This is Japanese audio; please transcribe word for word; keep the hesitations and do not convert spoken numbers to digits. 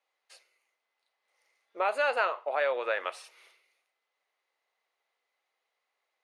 増田さん、おはようございます。